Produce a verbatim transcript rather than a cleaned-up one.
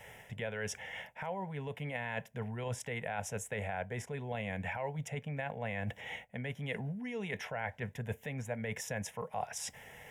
together is how are we looking at the real estate assets they had, basically land? How are we taking that land and making it really attractive to the things that make sense for us?